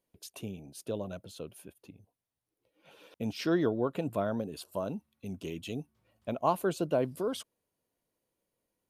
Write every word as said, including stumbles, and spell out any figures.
sixteen, still on episode fifteen. Ensure your work environment is fun, engaging, and offers a diverse